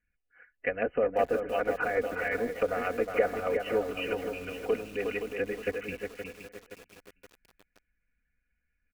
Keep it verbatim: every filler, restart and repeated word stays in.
كان اسوأ أربعتاشر سنة في حياتي، يعني نص مع عادات جامعة وشغل وكل اللي انت نفسك فيه.